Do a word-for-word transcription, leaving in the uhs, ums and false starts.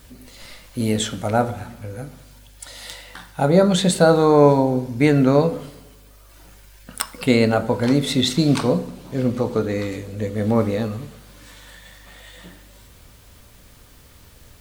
y es su palabra, ¿verdad? Habíamos estado viendo que en Apocalipsis cinco, es un poco de, de memoria, ¿no?